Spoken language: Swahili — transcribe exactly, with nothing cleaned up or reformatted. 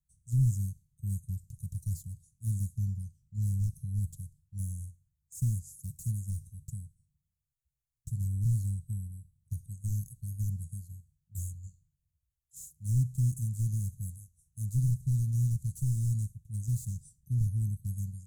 ziweze kuwekwa tukatakaswa, ili kwamba moyo wako wote ni si akili zako tu. Tuna uwezo huru kwa dhambi hizo daima. Ni ipi injili ya kweli? Injili ya kweli ni ile pekee yenye kutuwezesha kuwa huru kwa dhambi.